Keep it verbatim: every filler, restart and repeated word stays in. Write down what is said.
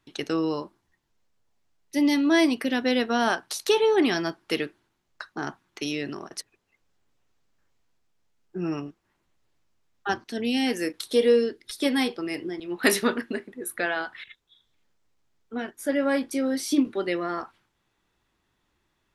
だけど、いちねんまえに比べれば聞けるようにはなってるかなっていうのはちょっと、うん。まあ、とりあえず聞ける、聞けないとね、何も始まらないですから、まあ、それは一応進歩では